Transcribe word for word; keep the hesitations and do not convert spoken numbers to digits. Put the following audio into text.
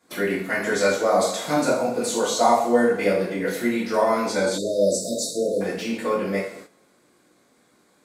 three D printers, as well as tons of open source software to be able to do your three D drawings, as well as export into G code to make